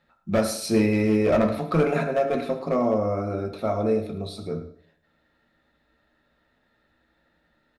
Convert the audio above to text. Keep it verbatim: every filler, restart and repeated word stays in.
بس آه، انا بفكر ان احنا نعمل فقرة تفاعلية في النص كده.